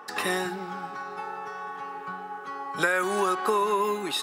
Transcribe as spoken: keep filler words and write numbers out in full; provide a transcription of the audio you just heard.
כן, לאו הקוי